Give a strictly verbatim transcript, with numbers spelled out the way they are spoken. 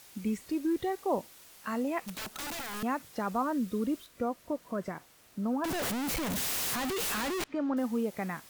ᱰᱤᱥᱴᱨᱤᱵᱤᱭᱩᱴᱟᱨ ᱠᱚ ᱟᱞᱮᱭᱟᱜ ᱫᱳᱠᱟᱱ ᱨᱮ ᱢᱮᱭᱟᱫ ᱪᱟᱵᱟᱣᱟᱱ ᱫᱩᱨᱤᱵ ᱥᱴᱚᱠ ᱠᱚ ᱠᱷᱚᱡᱟ ᱾ ᱱᱚᱶᱟ ᱫᱚ ᱤᱧ ᱴᱷᱮᱱ ᱟᱹᱰᱤ ᱟᱹᱲᱤᱥ ᱜᱮ ᱢᱚᱱᱮ ᱦᱩᱭ ᱟᱠᱟᱱᱟ ᱾